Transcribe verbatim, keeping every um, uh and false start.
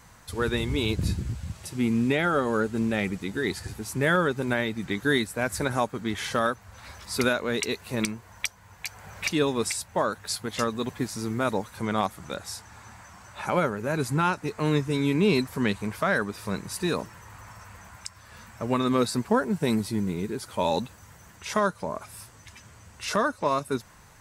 where they meet to be narrower than ninety degrees, because if it's narrower than ninety degrees, that's going to help it be sharp, so that way it can peel the sparks, which are little pieces of metal coming off of this. However, that is not the only thing you need for making fire with flint and steel. Uh, one of the most important things you need is called char cloth. Char cloth is